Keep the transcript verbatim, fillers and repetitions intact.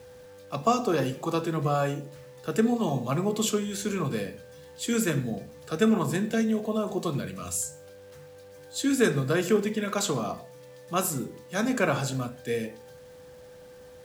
アパートや一戸建ての場合、建物を丸ごと所有するので、修繕も建物全体に行うことになります。修繕の代表的な箇所は、まず屋根から始まって、